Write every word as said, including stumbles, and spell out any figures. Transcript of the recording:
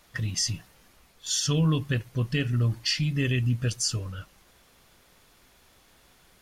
crisi, solo per poterlo uccidere di persona.